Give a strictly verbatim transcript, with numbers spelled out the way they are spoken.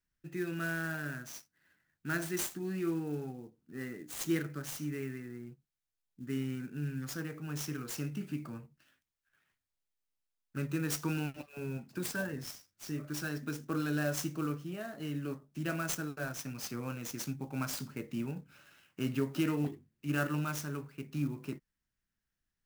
sentido más, más de estudio eh, cierto, así de, de, de, de, mm, no sabría cómo decirlo, científico. ¿Me entiendes? Como tú sabes, sí, tú sabes, pues por la, la psicología eh, lo tira más a las emociones y es un poco más subjetivo. Eh, yo quiero tirarlo más al objetivo, que